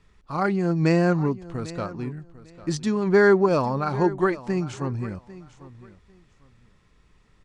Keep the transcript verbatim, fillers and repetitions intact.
Our young man, wrote the Prescott leader, is doing very well, and I hope great things from him.